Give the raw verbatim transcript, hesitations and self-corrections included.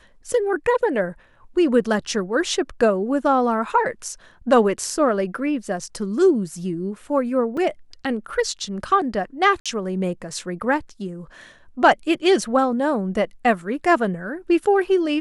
"Señor Governor, we would let your worship go with all our hearts, though it sorely grieves us to lose you, for your wit and Christian conduct naturally make us regret you. But it is well known that every governor, before he leaves